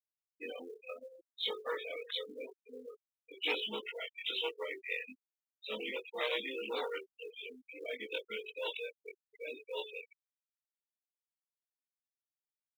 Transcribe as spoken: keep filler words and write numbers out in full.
you know, uh, certain person having a certain note, you know, it just looked right. It just looked right, and somebody got the right idea to lower it. And, you know, I give that credit to Beltec, but the guys at Beltec.